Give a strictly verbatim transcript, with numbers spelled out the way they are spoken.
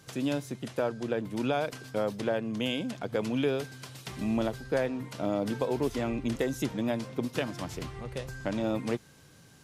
Sebenarnya sekitar bulan Julai, uh, bulan Mei akan mula melakukan uh, libat urus yang intensif dengan kementerian masing-masing. Okay. Kerana mereka